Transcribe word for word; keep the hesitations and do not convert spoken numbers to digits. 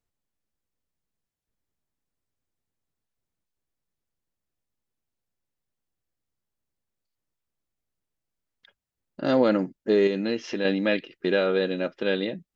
Ah, bueno, eh, no es el animal que esperaba ver en Australia,